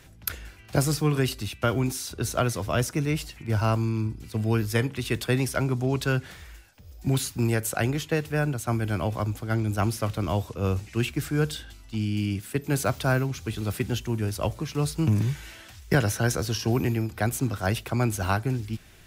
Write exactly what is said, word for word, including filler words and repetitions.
Das ist wohl richtig. Bei uns ist alles auf Eis gelegt. Wir haben sowohl sämtliche Trainingsangebote, mussten jetzt eingestellt werden. Das haben wir dann auch am vergangenen Samstag dann auch äh, durchgeführt. Die Fitnessabteilung, sprich unser Fitnessstudio, ist auch geschlossen. Mhm. Ja, das heißt also schon, in dem ganzen Bereich kann man sagen, liegt